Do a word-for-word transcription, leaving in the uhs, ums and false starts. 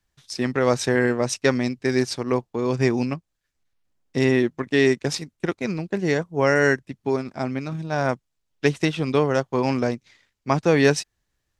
Siempre va a ser básicamente de solo juegos de uno. Eh, porque casi creo que nunca llegué a jugar tipo, en- al menos en la PlayStation dos, ¿verdad? Juego online. Más todavía